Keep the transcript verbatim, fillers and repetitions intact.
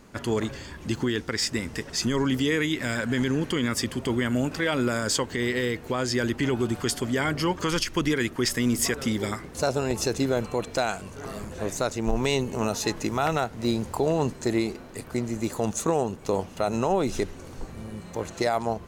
di cui è il presidente. Signor Olivieri, eh, benvenuto innanzitutto qui a Montreal, so che è quasi all'epilogo di questo viaggio. Cosa ci può dire di questa iniziativa? È stata un'iniziativa importante, sono stati momenti, una settimana di incontri e quindi di confronto fra noi che portiamo